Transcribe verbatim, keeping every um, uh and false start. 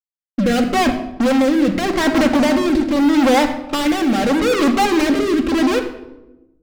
Doctor, என்னை மிட்டாய் சாப்பிடக்கூடாது என்று சொன்னீங்க, ஆனா மருந்து மிட்டாய் மாதிரி இருக்கிறது.